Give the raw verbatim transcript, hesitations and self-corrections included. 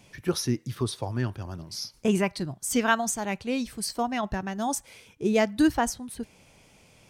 Le futur, c'est il faut se former en permanence. Exactement. C'est vraiment ça la clé. Il faut se former en permanence. Et il y a deux façons de se